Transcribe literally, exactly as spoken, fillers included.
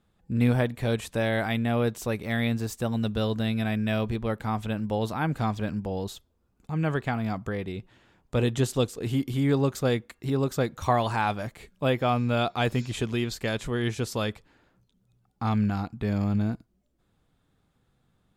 new head coach there. I know it's like Arians is still in the building, and I know people are confident in Bowles. I'm confident in Bowles. I'm never counting out Brady, but it just looks he he looks like he looks like Carl Havoc, like on the I Think You Should Leave sketch, where he's just like, I'm not doing it.